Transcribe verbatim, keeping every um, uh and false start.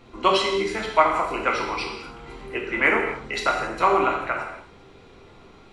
dos índices para facilitar su consulta. El primero está centrado en la escala.